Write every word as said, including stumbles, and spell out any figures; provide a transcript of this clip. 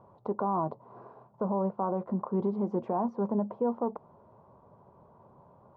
to God. The Holy Father concluded his address with an appeal for